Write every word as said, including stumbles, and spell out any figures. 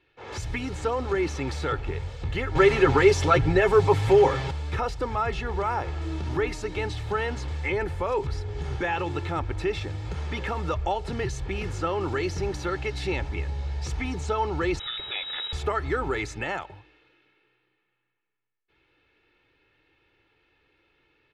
Speed Zone Racing Circuit. Get ready to race like never before. Customize your ride. Race against friends and foes. Battle the competition. Become the ultimate Speed Zone Racing Circuit champion. Speed Zone Racing. Start your race now.